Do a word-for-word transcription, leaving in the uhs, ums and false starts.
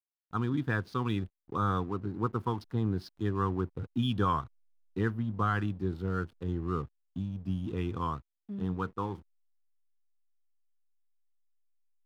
I mean, we've had so many, uh, what the, what the folks came to Skid Row with the E D A R. Everybody deserves a roof. E D A R. Mm-hmm. And what those